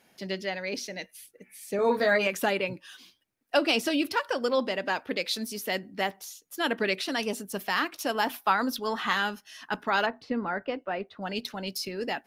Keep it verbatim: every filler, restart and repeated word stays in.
to generation. It's it's so very exciting. Okay, so you've talked a little bit about predictions. You said that it's not a prediction. I guess it's a fact. Aleph Farms will have a product to market by twenty twenty-two. That